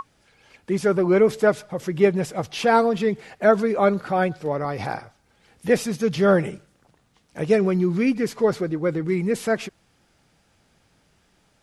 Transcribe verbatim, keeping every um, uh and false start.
These are the little steps of forgiveness, of challenging every unkind thought I have. This is the journey. Again, when you read this course, whether you're reading this section